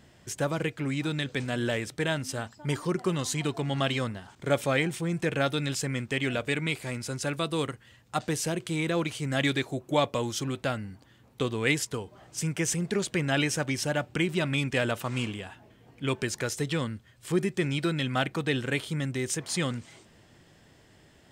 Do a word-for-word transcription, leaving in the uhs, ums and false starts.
Estaba recluido en el penal La Esperanza, mejor conocido como Mariona. Rafael fue enterrado en el cementerio La Bermeja en San Salvador, a pesar que era originario de Jucuapa, Usulután. Todo esto sin que Centros Penales avisara previamente a la familia. López Castellón fue detenido en el marco del régimen de excepción